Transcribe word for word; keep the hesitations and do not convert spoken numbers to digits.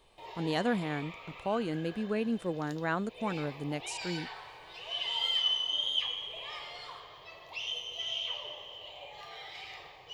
On the other hand, Apollyon may be waiting for one round the corner of the next street.